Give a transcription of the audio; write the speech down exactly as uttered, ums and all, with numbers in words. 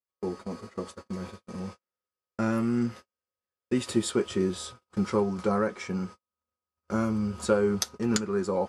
or can't control stepper motor at all. Um, these two switches control the direction. Um, so in the middle is off,